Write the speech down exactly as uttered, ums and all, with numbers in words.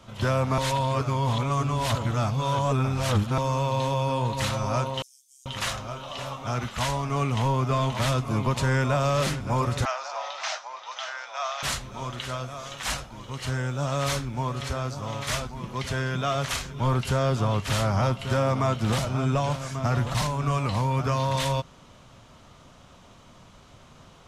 أركان الهدى قد بطل المرتضى بطل المرتضى قد بطل المرتضى تهدمت والله أركان الهدى